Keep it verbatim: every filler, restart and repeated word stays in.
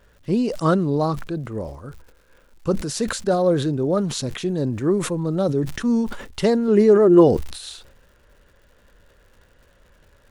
He unlocked a drawer, put the six dollars into one section, and drew from another two ten-lira notes.